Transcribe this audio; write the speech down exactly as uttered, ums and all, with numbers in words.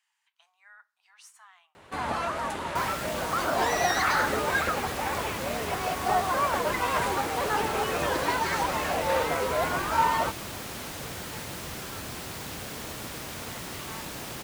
And you're you're saying